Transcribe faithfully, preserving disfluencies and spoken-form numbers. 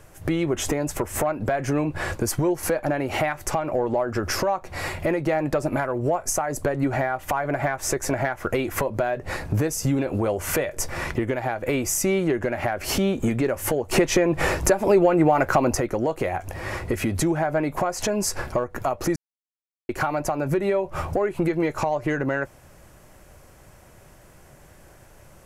B, which stands for front bedroom. This will fit on any half ton or larger truck. And again, it doesn't matter what size bed you have, five and a half, six and a half, or eight foot bed, this unit will fit. You're gonna have A C, you're gonna have heat, you get a full kitchen. Definitely one you wanna come and take a look at. If you do have any questions, or uh, please comment on the video, or you can give me a call here at American